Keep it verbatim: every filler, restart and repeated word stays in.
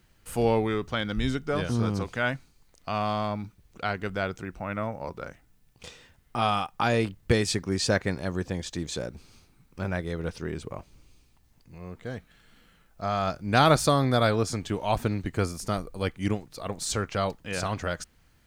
before we were playing the music, though, yeah. so mm. that's okay. Um, I give that a three point oh all day. Uh, I basically second everything Steve said, and I gave it a three as well. Okay. Uh, not a song that I listen to often because it's not like you don't. I don't search out yeah. soundtracks.